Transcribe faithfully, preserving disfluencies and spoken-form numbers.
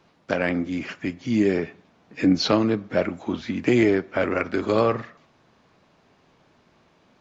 برانگیختگی انسان برگزیده پروردگار